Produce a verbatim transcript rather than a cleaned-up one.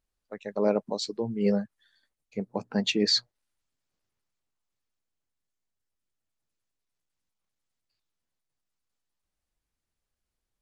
para que a galera possa dormir, né? Que é importante isso.